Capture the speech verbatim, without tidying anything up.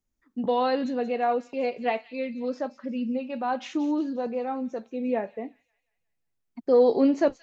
Balls वगैरह, उसके racket, वो सब खरीदने के बाद शूज वगैरह उन सब के भी आते हैं। तो उन सब